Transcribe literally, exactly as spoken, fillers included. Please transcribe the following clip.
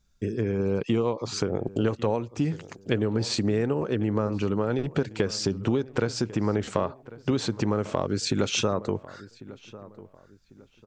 Eh, io se- li ho tolti e ne ho messi meno e mi mangio le mani perché se due o tre settimane fa, due settimane fa avessi lasciato